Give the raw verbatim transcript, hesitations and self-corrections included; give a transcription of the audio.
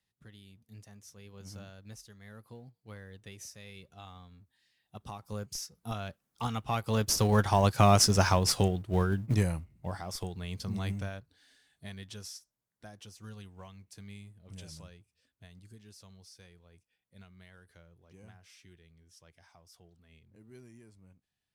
pretty intensely was mm-hmm. uh, Mister Miracle, where they say um, apocalypse. Uh, on Apocalypse, the word Holocaust is a household word, yeah, or household name, something mm-hmm. like that, and it just that just really rung to me of yeah, just man. like, man, you could just almost say like in America, like yeah. mass shooting is like a household name. It really is, man.